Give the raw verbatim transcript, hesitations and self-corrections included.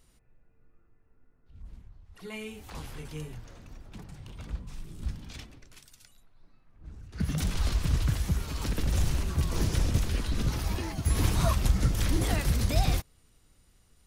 Play of the game.